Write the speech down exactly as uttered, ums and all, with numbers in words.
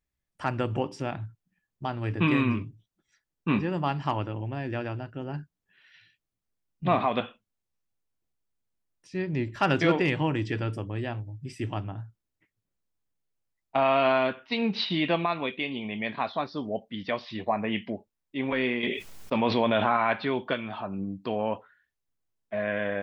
Thunderbolts 啊，漫威的电影，嗯、我觉得蛮好的。我们来聊聊那个啦。那、嗯、好的。其实你看了这个电影后，你觉得怎么样？你喜欢吗？呃，近期的漫威电影里面，它算是我比较喜欢的一部，因为怎么说呢，它就跟很多呃